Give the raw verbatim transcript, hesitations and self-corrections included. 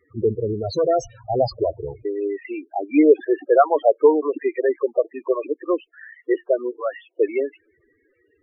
dentro de unas horas a las cuatro. Eh, sí, allí os esperamos a todos los que queráis compartir con nosotros esta nueva experiencia.